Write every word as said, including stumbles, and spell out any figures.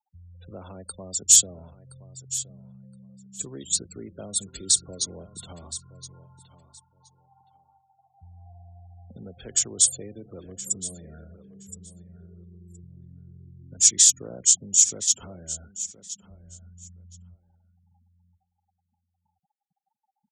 to the high closet cell, to reach the three thousand piece puzzle at the top. And the picture was faded but looked familiar. And she stretched and stretched higher.